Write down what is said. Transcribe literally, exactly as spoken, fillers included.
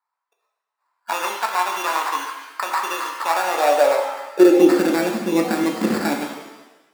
El vell parlava durant el temps, com si desitjara la volta, però conservant la seva calma forçada.